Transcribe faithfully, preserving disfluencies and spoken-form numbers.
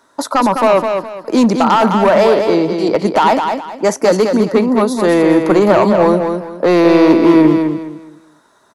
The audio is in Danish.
også kommer for egentlig bare at lure af, øh, er det dig, jeg skal lægge mine penge hos øh, på det her område. Øh, øh,